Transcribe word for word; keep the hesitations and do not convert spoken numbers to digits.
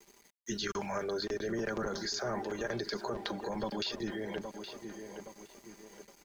igihe umuhanuzi yeremiya yaguraga isambu yanditse ko tugomba gushyira ibintu